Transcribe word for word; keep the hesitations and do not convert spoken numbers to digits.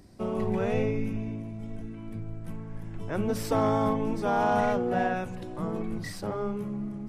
away, and the songs are left unsung.